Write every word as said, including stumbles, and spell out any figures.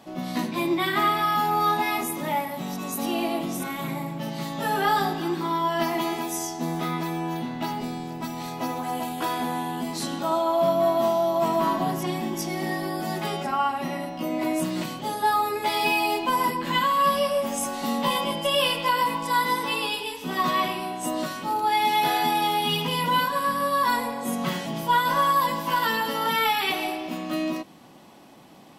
And now all that's left is tears and broken hearts. Away she goes into the darkness. The lonely bird cries, and the deep dark tunnel he flies. Away he runs, far, far away.